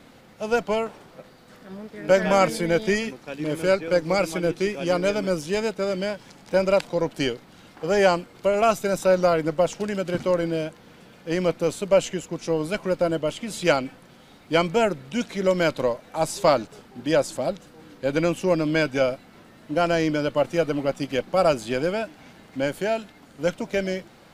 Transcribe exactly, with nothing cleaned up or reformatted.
edhe për pegmarrësin e tij, me fjalë pegmarrësin e tij janë edhe me zgjedhjet edhe me tendrat korruptiv. Dhe janë për rastin e Sajlarit në bashkëpunim me drejtorin e I M T së Bashkisë Kuçovës dhe kryetarin e bashkisë janë janë bërë dy kilometra asfalt, mbi asfalt, e denoncuar në media nga Naime dhe Partia Demokratike para zgjedhjeve, me fjalë, dhe këtu kemi